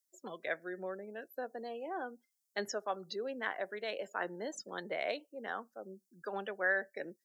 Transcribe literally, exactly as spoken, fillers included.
milk every morning at seven a.m. And so if I'm doing that every day, if I miss one day, you know, if I'm going to work and